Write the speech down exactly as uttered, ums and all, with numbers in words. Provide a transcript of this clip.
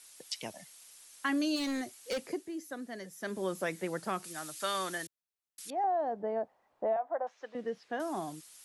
together? I mean, it could be something as simple as like they were talking on the phone and, yeah, they they offered us to do this film.